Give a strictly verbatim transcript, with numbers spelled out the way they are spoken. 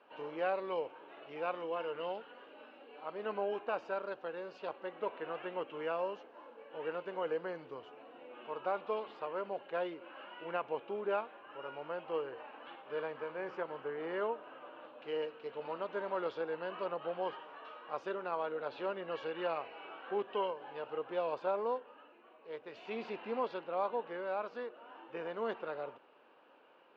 estudiarlo y dar lugar o no. A mí no me gusta hacer referencia a aspectos que no tengo estudiados o que no tengo elementos. Por tanto, sabemos que hay una postura, por el momento, de, de la Intendencia de Montevideo, que, que como no tenemos los elementos no podemos hacer una valoración y no sería justo ni apropiado hacerlo. Este, sí insistimos en el trabajo que debe darse desde nuestra cartera.